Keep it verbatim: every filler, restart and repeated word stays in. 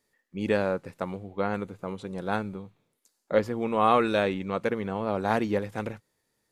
mira, te estamos juzgando, te estamos señalando. A veces uno habla y no ha terminado de hablar y ya le están respondiendo.